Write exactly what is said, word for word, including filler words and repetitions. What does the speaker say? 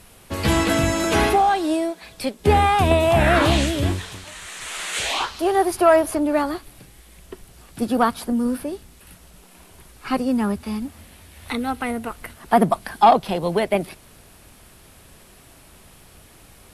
For you today. Do you know the story of Cinderella? Did you watch the movie? How do you know it then? I know it by the book. By the book. Okay, well, we're then...